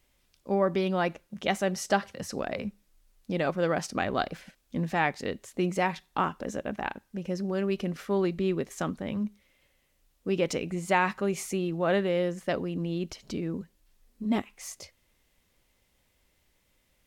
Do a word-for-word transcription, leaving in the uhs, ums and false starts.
or being like, guess I'm stuck this way, you know, for the rest of my life. In fact, it's the exact opposite of that, because when we can fully be with something, we get to exactly see what it is that we need to do next.